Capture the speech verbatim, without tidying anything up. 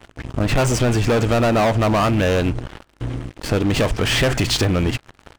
Und ich hasse es, wenn sich Leute während einer Aufnahme anmelden. Ich sollte mich auf beschäftigt stellen und nicht